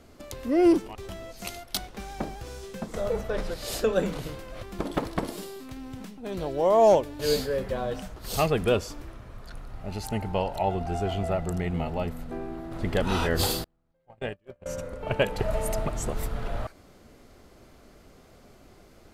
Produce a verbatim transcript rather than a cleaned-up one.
Mm. Sound effects are killing me. What in the world? Doing great, guys. Sounds like this. I just think about all the decisions that were made in my life to get me here. Why did I do this? Why did I do this to myself?